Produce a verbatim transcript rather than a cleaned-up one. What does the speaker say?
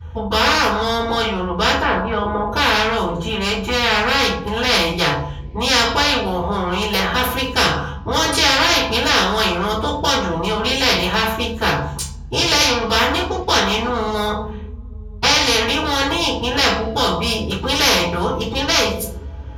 Mo bá àwọn ọmọ Yorùbá tàbí ọmọ Káàárọ̀-o-ò-jíire jẹ́ ará ìpínlẹ̀ Ẹ̀yà ní apá ìwọ̀-oòrùn ilẹ̀ Áfíríkà. Wọ́n jẹ́ ará ìpínlẹ̀ àwọn ìran tó pọ̀jù ní orílẹ̀-èdè Áfíríkà. Ilẹ̀ Yorùbá ní púpọ̀ nínú wọn. Ẹ lè rí wọn ní ìpínlẹ̀ púpọ̀ bíi ìpínlẹ̀ Ẹdó, ìpínlẹ̀